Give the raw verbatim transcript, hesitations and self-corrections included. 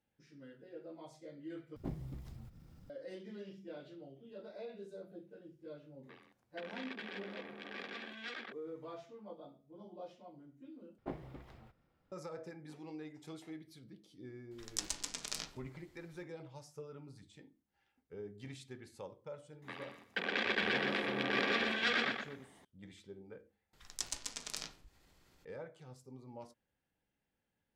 evde ya da maskem yırtıldı. Eldiven ihtiyacım oldu ya da el dezenfektanı ihtiyacım oldu. Herhangi bir kuruma başvurmadan buna ulaşmam mümkün mü? Zaten biz bununla ilgili çalışmayı bitirdik. Ee, polikliniklerimize gelen hastalarımız için e, girişte bir sağlık personelimiz var. Geçiyoruz girişlerinde. Eğer ki hastamızın maske